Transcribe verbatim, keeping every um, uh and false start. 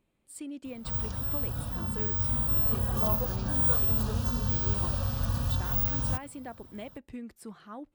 seine Dienstpflicht verletzt haben soll. Die zehn Minuten Entlassung von der Lehrer. Die Staatskanzlei sind aber die Nebenpunkte zur Haupt